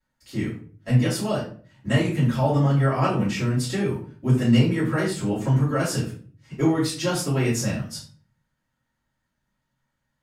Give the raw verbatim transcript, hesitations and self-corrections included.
Q. And guess what? Now you can call them on your auto insurance too, with the Name Your Price tool from Progressive. It works just the way it sounds.